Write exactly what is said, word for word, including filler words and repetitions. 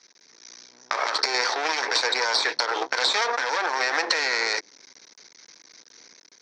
A partir de junio empezaría cierta recuperación, pero bueno, obviamente